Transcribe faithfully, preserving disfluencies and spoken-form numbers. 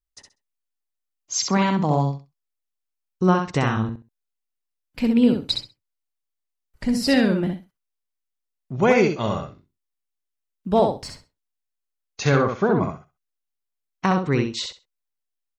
scramble, lockdown, commute, consume, weigh on, bolt, terra firma, outreach,